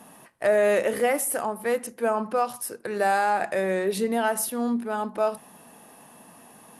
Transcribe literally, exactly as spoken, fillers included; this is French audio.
Euh, reste en fait, peu importe la euh, génération, peu importe